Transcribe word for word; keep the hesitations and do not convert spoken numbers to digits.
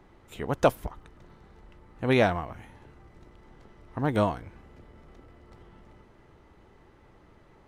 Here, what the fuck? Let me get out of my way. Where am I going?